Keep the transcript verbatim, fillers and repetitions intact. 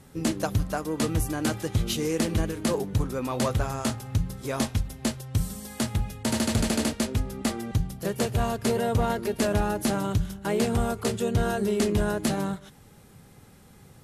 نتافت عبرو بمزنانات شير نادركو أكل بمواتا يا تتكاكر باك تراتا أيها كنجنا ليوناتا